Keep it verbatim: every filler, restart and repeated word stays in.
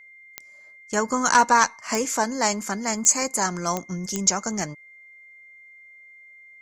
有個亞伯喺粉嶺粉嶺車站路唔見左個銀